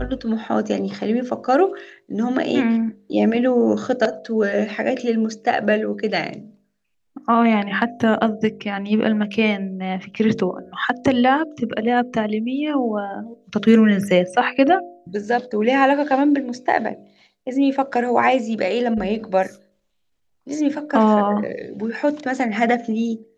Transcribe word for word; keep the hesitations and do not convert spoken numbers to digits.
برضه طموحات، يعني يخليهم يفكروا ان هما ايه، امم يعملوا خطط وحاجات للمستقبل وكده يعني. اه يعني حتى قصدك يعني يبقى المكان آه، فكرته انه حتى اللعب تبقى لعب تعليمية و- وتطوير من الذات، صح كده؟ بالظبط، وليها علاقة كمان بالمستقبل. لازم يفكر هو عايز يبقى ايه لما يكبر، لازم يفكر في، اه ويحط مثلا هدف ليه.